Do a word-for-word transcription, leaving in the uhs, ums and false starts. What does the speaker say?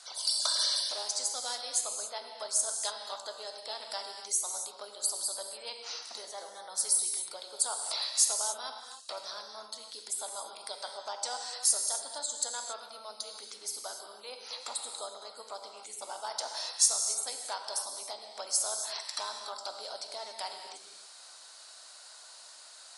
राज्यसभाले संवैधानिक परिषद काम कर्तव्य अधिकार र कार्यविधि सम्बन्धी पहिलो संशोधन विधेयक दुई हजार उनासी स्वीकृत गरेको छ। सभामा प्रधानमन्त्री केपी शर्मा ओलीका तर्फबाट सञ्चार तथा सूचना प्रविधि मन्त्री पृथ्वी सुब्बा गुरुङले प्रस्तुत गर्नुभएको प्रतिनिधि सभाबाट सन्देशसहित प्राप्त संवैधानिक परिषद काम कर्तव्य अधिकार र कार्यविधि